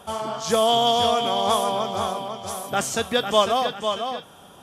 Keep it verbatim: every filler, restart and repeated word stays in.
جانانم. دست بیاد بالا.